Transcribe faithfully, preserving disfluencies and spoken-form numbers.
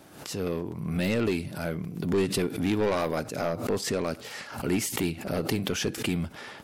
maily a budete vyvolávať a posielať listy týmto všetkým